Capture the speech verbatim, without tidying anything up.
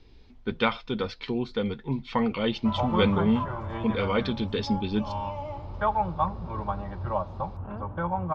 bedachte das Kloster mit umfangreichen Zuwendungen und erweiterte dessen Besitz.